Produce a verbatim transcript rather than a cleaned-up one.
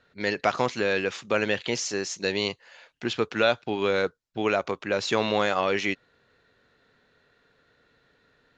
Mais par contre, le, le football américain, c'est- ça devient plus populaire pour, euh, pour la population moins âgée.